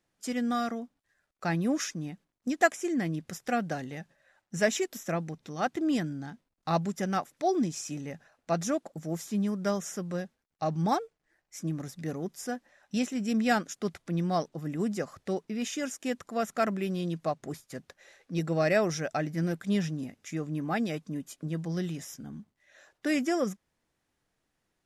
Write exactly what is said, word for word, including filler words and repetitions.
Теренару. Конюшни не так сильно они пострадали. Защита сработала отменно. А будь она в полной силе, поджог вовсе не удался бы. Обман? С ним разберутся. Если Демьян что-то понимал в людях, то Вещерский этого оскорбления не попустят, не говоря уже о ледяной княжне, чье внимание отнюдь не было лестным. То и дело